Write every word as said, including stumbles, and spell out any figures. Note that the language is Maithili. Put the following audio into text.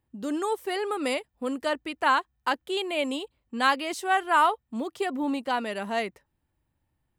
दुनू फिल्ममे हुनकर पिता अक्कीनेनी नागेश्वर राव मुख्य भूमिकामे रहथि।